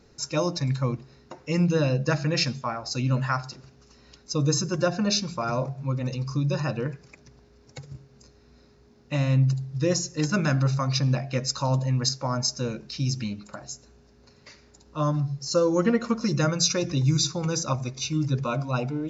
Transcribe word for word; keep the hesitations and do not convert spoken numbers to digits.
skeleton code in the definition file, so you don't have to. So this is the definition file. We're going to include the header, and this is a member function that gets called in response to keys being pressed. Um, so we're going to quickly demonstrate the usefulness of the QDebug library.